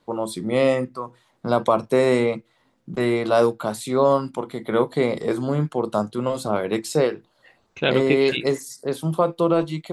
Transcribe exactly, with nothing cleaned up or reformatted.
conocimiento, en la parte de, de la educación, porque creo que es muy importante uno saber Excel. Claro que Eh, sí. es, es un factor allí que